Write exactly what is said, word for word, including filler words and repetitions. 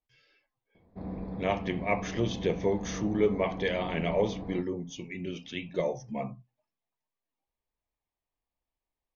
Nach dem Abschluss der Volksschule machte er eine Ausbildung zum Industriekaufmann.